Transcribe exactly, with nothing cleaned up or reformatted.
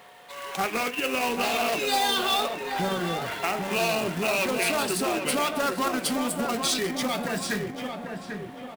I love you, Lola. I love, love. Yo, try, try, try that Run the Jewels one shit. Try that shit.